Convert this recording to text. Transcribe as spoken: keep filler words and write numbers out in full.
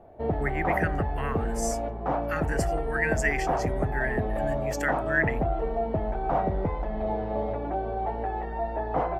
where you become the boss of this whole organization as you wander in, and then you start learning